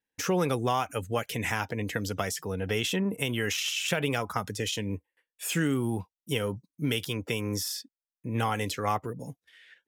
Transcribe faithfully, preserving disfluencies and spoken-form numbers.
controlling a lot of what can happen in terms of bicycle innovation, and you're shutting out competition through, you know, making things non-interoperable.